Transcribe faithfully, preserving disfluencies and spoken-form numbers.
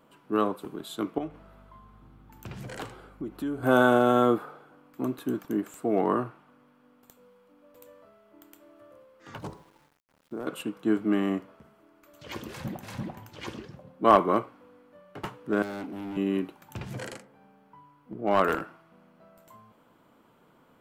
It's relatively simple. We do have one, two, three, four. So that should give me lava. Then we need water.